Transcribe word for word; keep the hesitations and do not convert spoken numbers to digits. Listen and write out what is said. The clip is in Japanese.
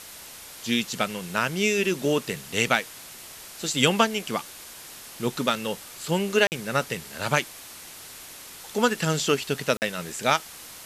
じゅういちばんのナミュール ごてんゼロ 倍、そしてよんばん人気はろくばんのソングライン ななてんなな 倍。ここまで単勝一桁台なんですが、